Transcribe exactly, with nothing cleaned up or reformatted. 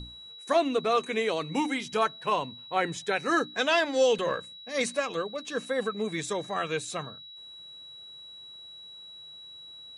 From the balcony on movies dot com, I'm Statler. And I'm Waldorf. Hey, Statler, what's your favorite movie so far this summer?